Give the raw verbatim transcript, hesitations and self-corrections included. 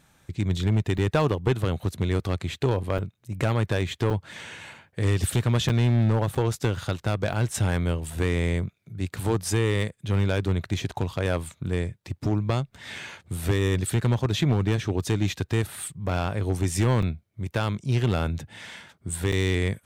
אימג' לימיטד, היא הייתה עוד הרבה דברים חוץ מלהיות רק אשתו, אבל היא גם הייתה אשתו. לפני כמה שנים נורה פורסטר חלתה באלצהיימר, ובעקבות זה ג'וני ליידון הקדיש את כל חייו לטיפול בה, ולפני כמה חודשים הוא הודיע שהוא רוצה להשתתף באירוויזיון מטעם אירלנד, ו...